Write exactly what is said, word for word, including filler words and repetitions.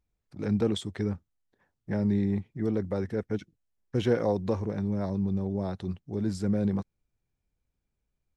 في الأندلس وكده. يعني يقول لك بعد كده فج... فجائع الدهر أنواع منوعة وللزمان